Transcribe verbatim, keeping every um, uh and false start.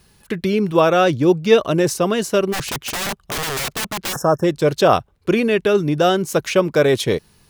Team દ્વારા યોગ્ય અને સમયસરનું શિક્ષણ અને માતાપિતા સાથે ચર્ચા પ્રિનેટલ નિદાન સક્ષમ કરે છે.